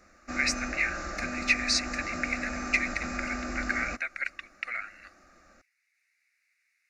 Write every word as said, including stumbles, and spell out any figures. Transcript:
Questa pianta necessita di piena luce e temperatura calda per tutto l'anno.